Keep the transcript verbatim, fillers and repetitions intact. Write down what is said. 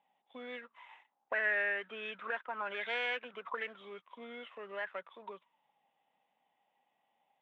euh, des douleurs pendant les règles, des problèmes digestifs, de la fatigue.